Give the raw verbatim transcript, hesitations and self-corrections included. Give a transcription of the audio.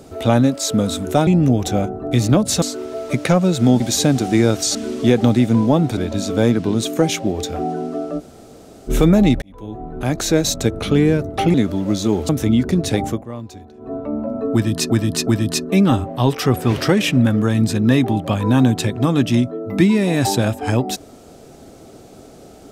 planet's most valuable water is not such. It covers more than one percent of the Earth's, yet not even one percent of it is available as fresh water. For many people, access to clear, cleanable resource is something you can take for granted. With its, with its, with its Inga ultrafiltration membranes enabled by nanotechnology, B A S F helps